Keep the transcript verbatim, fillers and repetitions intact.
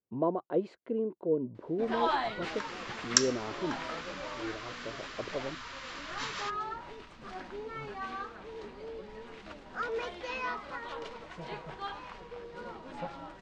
मम ऐस्क्रीम् कोन् भूमौ अपतत् येनाहं निराशः अभवम्।